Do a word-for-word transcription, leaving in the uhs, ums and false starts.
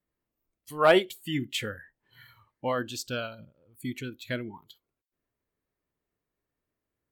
bright future, or just a future that you kind of want.